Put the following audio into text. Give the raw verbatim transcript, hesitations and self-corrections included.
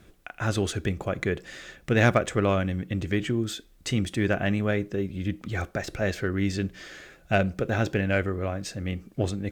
has also been quite good. But they have had to rely on individuals. Teams do that anyway. They you, you have best players for a reason. Um, but there has been an over-reliance. I mean, wasn't